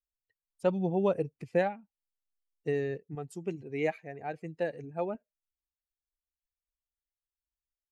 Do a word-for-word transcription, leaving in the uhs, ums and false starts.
سببه هو ارتفاع آآ منسوب الرياح، يعني عارف أنت الهوا